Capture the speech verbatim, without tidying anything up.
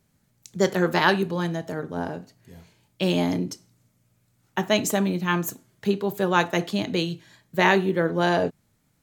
that they're valuable and that they're loved. Yeah. And I think so many times people feel like they can't be valued or loved